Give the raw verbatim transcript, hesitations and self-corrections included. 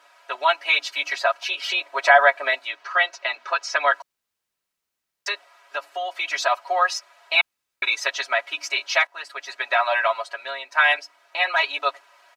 the one-page Future Self cheat sheet, which I recommend you print and put somewhere. The full Future Self course, and such as my Peak State checklist, which has been downloaded almost a million times, and my ebook